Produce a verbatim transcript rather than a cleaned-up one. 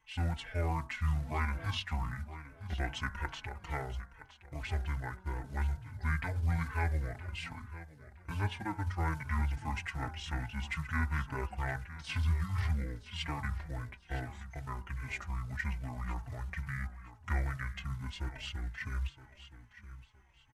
So it's hard to write a history about, say, pets dot com or something like that when they don't really have a lot of history. And that's what I've been trying to do in the first two episodes, is to give a background to the usual starting point of American history, which is where we are going to be going into this episode, James.